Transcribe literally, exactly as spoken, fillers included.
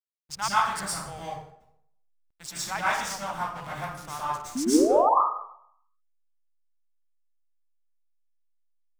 It's not because I'm old. It's just I just know how my Heavenly Father